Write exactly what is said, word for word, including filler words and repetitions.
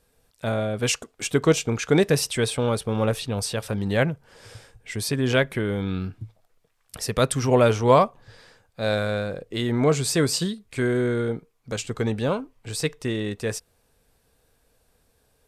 Euh, bah, je, je te coach, donc je connais ta situation à ce moment-là financière, familiale. Je sais déjà que hum, c'est pas toujours la joie. Euh, et moi, je sais aussi que bah, je te connais bien. Je sais que t'es, t'es assez